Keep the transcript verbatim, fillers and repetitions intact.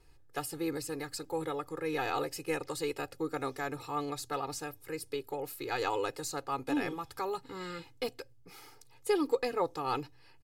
tässä viimeisen jakson kohdalla, kun Riia ja Aleksi kertoi siitä, että kuinka ne on käynyt Hangossa pelaamassa frisbee-golfia ja olleet jossain Tampereen mm. matkalla. Mm. Että silloin kun erotaan